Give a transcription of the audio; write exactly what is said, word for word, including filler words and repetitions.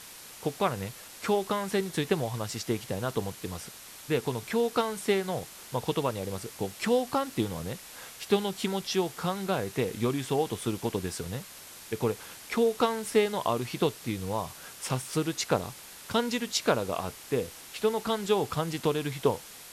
ここからね、共感性についてもお話ししていきたいなと思っています。で、この共感性の、まあ、言葉にありますこう共感っていうのはね、人の気持ちを考えて寄り添おうとすることですよね。で、これ共感性のある人っていうのは、察する力、感じる力があって、人の感情を感じ取れる人